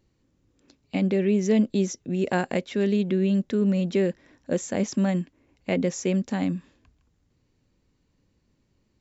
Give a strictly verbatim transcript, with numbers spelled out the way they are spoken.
and the reason is we are actually doing two major assessments at the same time